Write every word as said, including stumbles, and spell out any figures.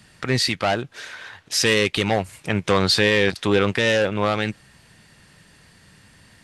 principal se quemó. Entonces tuvieron que nuevamente